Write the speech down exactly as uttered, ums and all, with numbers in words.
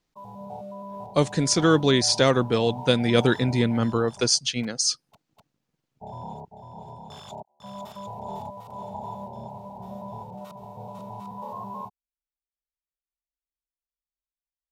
Of considerably stouter build than the other Indian member of this genus.